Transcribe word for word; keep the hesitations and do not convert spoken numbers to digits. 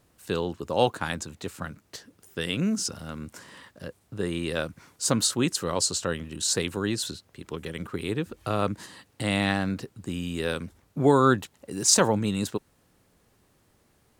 filled with all kinds of different things. Um, uh, the uh, some sweets, we're also starting to do savories, because people are getting creative. Um, and the um, word, several meanings, but